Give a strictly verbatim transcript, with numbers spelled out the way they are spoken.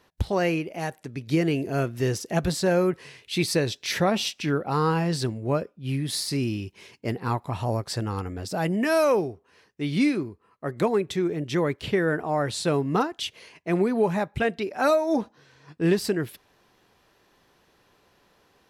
played at the beginning of this episode. She says, trust your eyes and what you see in Alcoholics Anonymous. I know that you are going to enjoy Karen R. so much, and we will have plenty, oh, listener